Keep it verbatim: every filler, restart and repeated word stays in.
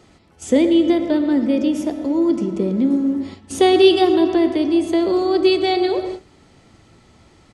ಸನಿದಪ ಮಗರಿಸ ಓದಿದನು, ಸರಿಗಮ ಪದನಿಸ ಓದಿದನು.